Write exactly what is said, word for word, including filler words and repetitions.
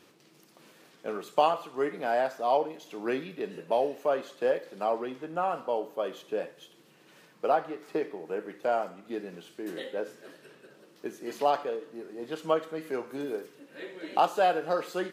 In responsive reading, I ask the audience to read in the bold-faced text, and I'll read the non-bold-faced text. But I get tickled every time you get in the Spirit. That's it's, it's like a. It just makes me feel good. I sat in her seat